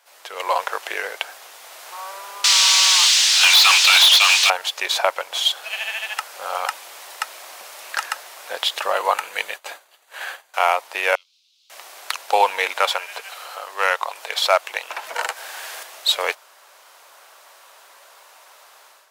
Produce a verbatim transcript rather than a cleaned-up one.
to a longer period. Sometimes, sometimes this happens. Uh, let's try one minute. Uh, the uh, bone meal doesn't uh, work on the sapling, so it